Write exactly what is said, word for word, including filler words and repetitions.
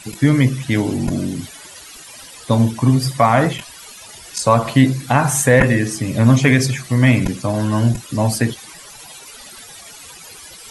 o filme que o Tom Cruise faz, só que a série, assim, eu não cheguei a assistir o filme ainda, então não, não sei